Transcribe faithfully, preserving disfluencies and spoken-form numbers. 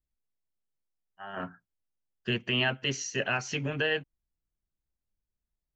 Ah, porque tem a terceira, a segunda é